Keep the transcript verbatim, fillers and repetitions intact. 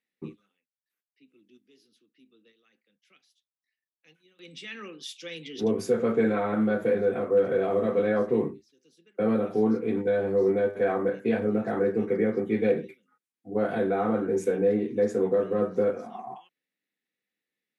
وبصفة عامة فإن الأمر لا يعطون، كما نقول إن هناك عم... في هناك عملية كبيرة في ذلك، والعمل الإنساني ليس مجرد